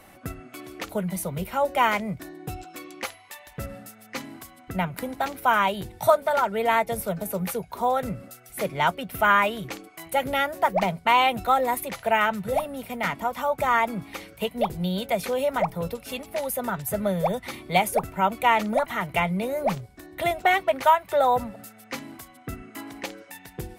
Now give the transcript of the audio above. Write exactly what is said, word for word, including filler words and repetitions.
คนผสมให้เข้ากันนำขึ้นตั้งไฟคนตลอดเวลาจนส่วนผสมสุกข้นเสร็จแล้วปิดไฟจากนั้นตัดแบ่งแป้งก้อนละสิบกรัมเพื่อให้มีขนาดเท่าๆกันเทคนิคนี้จะช่วยให้หมั่นโถทุกชิ้นฟูสม่ำเสมอและสุกพร้อมกันเมื่อผ่านการนึ่งคลึงแป้งเป็นก้อนกลม